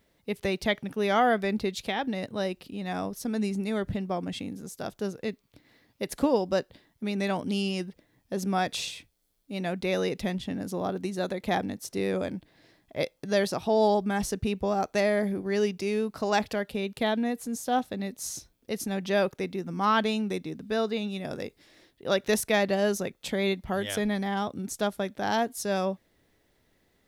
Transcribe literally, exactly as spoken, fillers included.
if they technically are a vintage cabinet, like, you know, some of these newer pinball machines and stuff, does it, it's cool, but I mean, they don't need as much, you know, daily attention as a lot of these other cabinets do. And it, there's a whole mess of people out there who really do collect arcade cabinets and stuff. And it's, it's no joke. They do the modding, they do the building, you know, they, like this guy does, like traded parts yeah. in and out and stuff like that. So